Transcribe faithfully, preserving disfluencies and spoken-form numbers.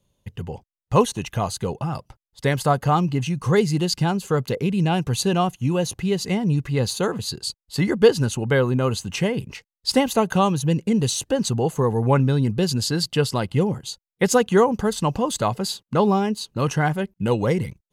Predictable. Postage costs go up. Stamps dot com gives you crazy discounts for up to eighty-nine percent off U S P S and U P S services, so your business will barely notice the change. Stamps dot com has been indispensable for over one million businesses just like yours. It's like your own personal post office. No lines, no traffic, no waiting.